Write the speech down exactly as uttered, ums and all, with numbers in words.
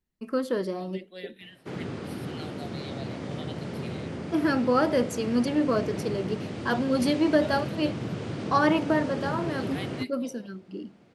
खुश हो तो जाएँगे। भी कोई अभी रिसेंटली मूवी सुना होगा मैं ये वाली, बहुत अच्छी है। हाँ, बहुत अच्छी, मुझे भी बहुत अच्छी लगी। अब मुझे भी बताओ फिर और एक बार बताओ मैं अपनी तुम मम्मी को भी देखो। सुनाऊँगी।